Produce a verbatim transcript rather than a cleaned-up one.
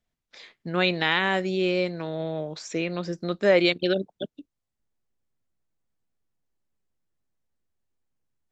No hay nadie, no sé, no sé, ¿no te daría miedo?